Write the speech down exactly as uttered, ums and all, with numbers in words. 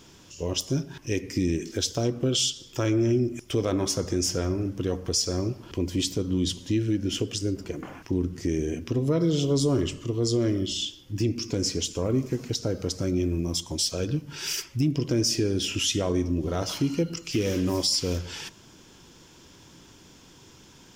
resposta é que as taipas têm toda a nossa atenção, preocupação, do ponto de vista do Executivo e do seu Presidente de Câmara. Porque, por várias razões, por razões de importância histórica que as taipas têm no nosso concelho, de importância social e demográfica, porque é a nossa